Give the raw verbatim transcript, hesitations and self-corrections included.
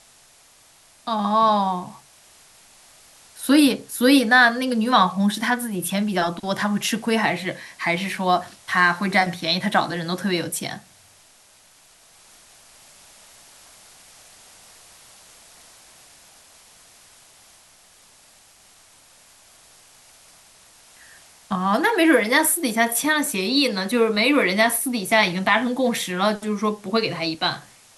哦，所以所以那那个女网红是她自己钱比较多，她会吃亏，还是还是说她会占便宜？她找的人都特别有钱。哦，那没准人家私底下签了协议呢，就是没准人家私底下已经达成共识了，就是说不会给她一半。